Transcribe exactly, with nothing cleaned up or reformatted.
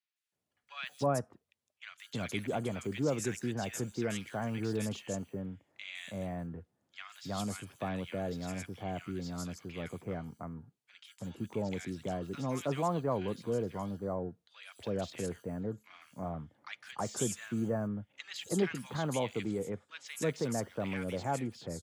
But, you know, if they do, again, if they do have a good season, I could see them signing Drew to an extension, and Giannis is fine with that, and Giannis is happy, and Giannis is like, okay, I'm I'm going to keep going with these guys. You know, as long as they all look good, as long as they all play up to their standard, um, I could see them, and this would kind of also be, if, let's say next summer, you know, they have these picks,